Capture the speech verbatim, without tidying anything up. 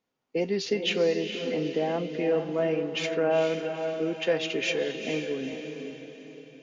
It is situated in Downfield Lane, Stroud, Gloucestershire, England.